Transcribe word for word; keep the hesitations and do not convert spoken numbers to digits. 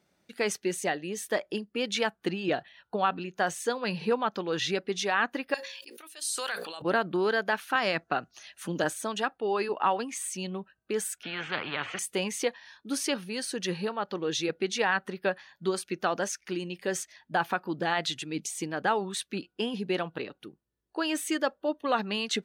especialista em pediatria, com habilitação em reumatologia pediátrica e professora colaboradora da FAEPA, Fundação de Apoio ao Ensino, Pesquisa e Assistência do Serviço de Reumatologia Pediátrica do Hospital das Clínicas da Faculdade de Medicina da U S P, em Ribeirão Preto. Conhecida popularmente